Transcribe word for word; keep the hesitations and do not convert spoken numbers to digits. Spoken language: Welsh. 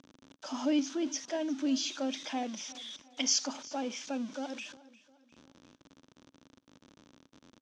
Cyhoeddwyd gan Bwyllgor Cerdd Esgobaeth Bangor.